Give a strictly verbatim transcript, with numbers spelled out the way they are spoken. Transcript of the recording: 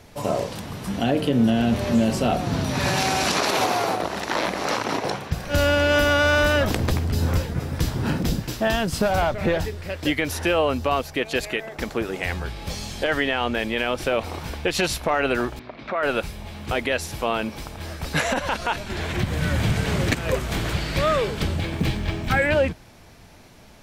out. I cannot mess up. Hands up, yeah. You can still, in bumps, get just get completely hammered every now and then, you know. So it's just part of the part of the, I guess, fun. Whoa! I really.